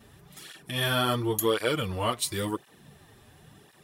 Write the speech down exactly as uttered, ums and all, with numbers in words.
And we'll go ahead and watch the over